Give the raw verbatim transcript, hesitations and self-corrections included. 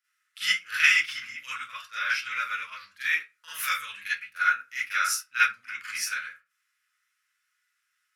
qui rééquilibre le partage de la valeur ajoutée en faveur du capital et casse la boucle prix-salaire.